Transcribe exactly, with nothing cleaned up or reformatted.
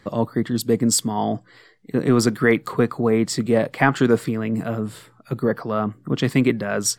all creatures big and small. It, it was a great, quick way to get capture the feeling of Agricola, which I think it does.